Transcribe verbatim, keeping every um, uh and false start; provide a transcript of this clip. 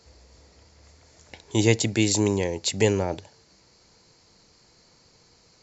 я тебе изменяю тебе надо